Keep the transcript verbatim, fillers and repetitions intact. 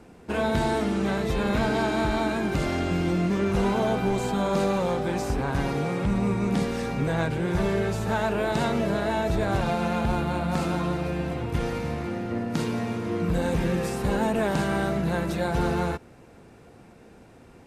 사랑하자 눈물로 보석을 쌓은 나를 사랑하자 나를 사랑하자